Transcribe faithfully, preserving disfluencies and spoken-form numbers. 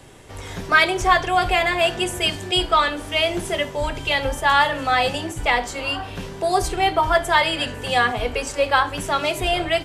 Mining छात्रों का कहना है कि सेफ्टी कॉन्फ्रेंस रिपोर्ट के अनुसार माइनिंग स्टैचुरी पोस्ट में बहुत सारी रिक्तियां हैं। पिछले काफ़ी समय से इन